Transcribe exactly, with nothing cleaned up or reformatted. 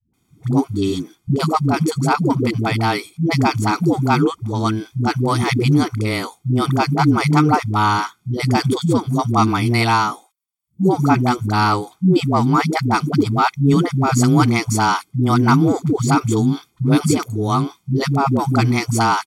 ของจีนเกี่ยวกับการศึกษาความเป็นไปได้ในการสร้างโครงการลดพรการปล่อยให้เป็นเงื่อนแก้วย้อนการตัดไม้ทำลายป่าและการทรุดโทรมของป่าไม้ในลาวโครงการดังกล่าวมีเป้าหมายจัดตั้งปฏิบัติอยู่ในป่าสงวนแห่งชาติย้อนน้ำมูกผู้สามสุมแขวงเชียงขวางและป่าป้องกันแห่งชาติ